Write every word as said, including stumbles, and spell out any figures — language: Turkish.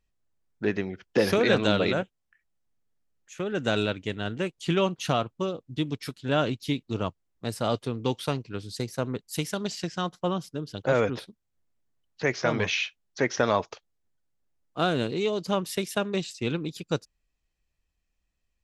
Dediğim gibi deneme Şöyle yanılmayın. derler. Şöyle derler genelde. Kilon çarpı bir buçuk ila iki gram. Mesela atıyorum doksan kilosun, seksen beş, seksen beş seksen altı falansın değil mi sen? Kaç Evet. kilosun? Tamam. seksen beş, seksen altı. Aynen. İyi o tam seksen beş diyelim. iki katı